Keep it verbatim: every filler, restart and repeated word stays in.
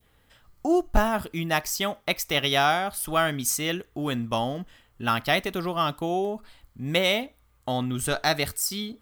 ou par une action extérieure, soit un missile ou une bombe. L'enquête est toujours en cours, mais on nous a averti